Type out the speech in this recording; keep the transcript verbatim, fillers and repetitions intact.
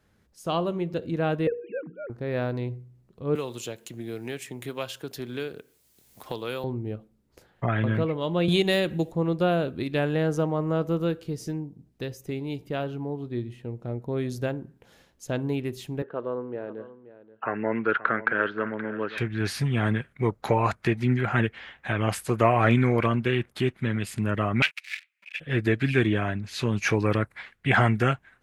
Sağlam irade yani öyle olacak gibi görünüyor. Çünkü başka türlü kolay olmuyor. Aynen. Bakalım ama yine bu konuda ilerleyen zamanlarda da kesin desteğine ihtiyacım oldu diye düşünüyorum kanka. O yüzden seninle iletişimde kalalım yani. Tamamdır kanka, her zaman ulaşabilirsin. Yani bu koah dediğim gibi hani her hastada aynı oranda etki etmemesine rağmen edebilir yani. Sonuç olarak bir anda